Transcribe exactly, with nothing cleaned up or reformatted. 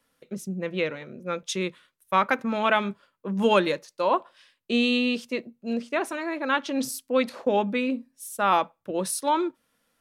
Mislim, ne vjerujem. Znači, fakat moram voljeti to. I htjela sam na neki način spojiti hobi sa poslom.